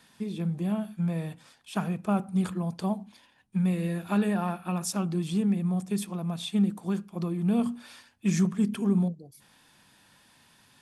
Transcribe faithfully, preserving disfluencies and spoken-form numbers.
Oui, j'aime bien, mais j'arrivais pas à tenir longtemps. Mais aller à, à la salle de gym et monter sur la machine et courir pendant une heure, j'oublie tout le monde.